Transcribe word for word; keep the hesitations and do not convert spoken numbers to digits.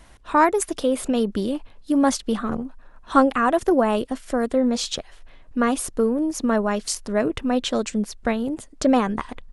Hard as the case may be, you must be hung, hung out of the way of further mischief. My spoons, my wife's throat, my children's brains demand that.